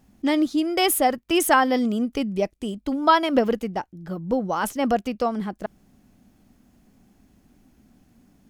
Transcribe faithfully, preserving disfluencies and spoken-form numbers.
ನನ್ ಹಿಂದೆ ಸರತಿ ಸಾಲಲ್ಲಿ ನಿಂತಿದ್ ವ್ಯಕ್ತಿ ತುಂಬಾನೇ ಬೆವರ್ತಿದ್ದ, ಗಬ್ಬು ವಾಸ್ನೆ ಬರ್ತಿತ್ತು ಅವ್ನ್ ಹತ್ರ.